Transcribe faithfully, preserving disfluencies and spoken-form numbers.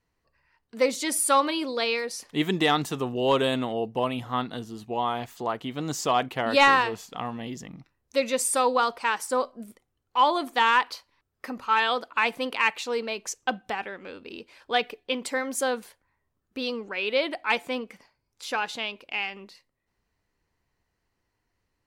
There's just so many layers. Even down to the warden or Bonnie Hunt as his wife. Like, even the side characters yeah. are, are amazing. They're just so well cast. So th- all of that compiled, I think actually makes a better movie. Like, in terms of being rated, I think Shawshank and